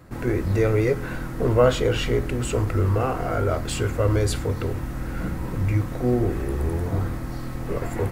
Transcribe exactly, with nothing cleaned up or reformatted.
Puis derrière, on va chercher tout simplement à la, cette fameuse photo. Du coup, la photo